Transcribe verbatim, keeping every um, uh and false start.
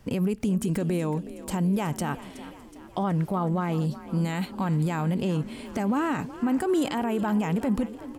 Everything Jingle Bell ฉันอยากจะอ่อนกว่าวัยนะอ่อนเยาว์นั่นเองแต่ว่ามันก็มีอะไรบางอย่างที่เป็น